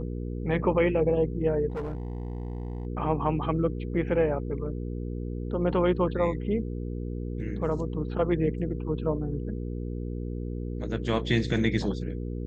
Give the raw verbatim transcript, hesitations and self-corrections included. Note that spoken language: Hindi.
मेरे को वही लग रहा है कि यार ये तो बस हम हम हम लोग पिस रहे हैं यहाँ पे बस। तो मैं तो वही सोच रहा हूँ कि हम्म। थोड़ा बहुत दूसरा भी देखने की सोच रहा हूँ मैं वैसे। मतलब जॉब चेंज करने की सोच रहे हो?